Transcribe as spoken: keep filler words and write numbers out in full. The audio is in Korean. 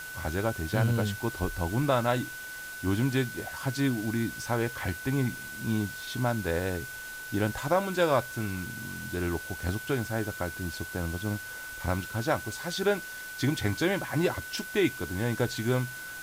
과제가 되지 않을까 음. 싶고 더, 더군다나 요즘 이제 아직 우리 사회 갈등이 심한데 이런 타다 문제 같은 문제를 놓고 계속적인 사회적 갈등이 지속되는 것은 바람직하지 않고 사실은 지금 쟁점이 많이 압축돼 있거든요. 그러니까 지금